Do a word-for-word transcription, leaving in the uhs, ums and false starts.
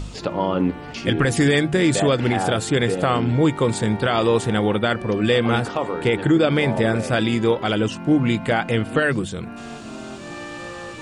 El presidente y su administración están muy concentrados en abordar problemas que crudamente han salido a la luz pública en Ferguson.